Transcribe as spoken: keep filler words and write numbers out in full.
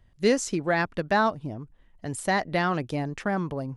This he wrapped about him, and sat down again trembling.